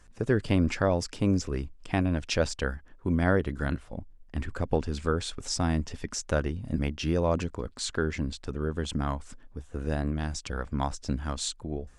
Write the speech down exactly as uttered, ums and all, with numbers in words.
Thither came Charles Kingsley, Canon of Chester, who married a Grenfell, and who coupled his verse with scientific study and made geological excursions to the river's mouth with the then master of Mostyn House School.